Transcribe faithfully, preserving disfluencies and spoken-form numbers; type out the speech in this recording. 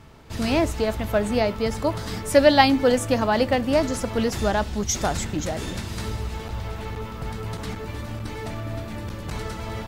हुए हैं। एसटीएफ ने फर्जी आईपीएस को सिविल लाइन पुलिस के हवाले कर दिया है, जिससे पुलिस द्वारा पूछताछ की जा रही है।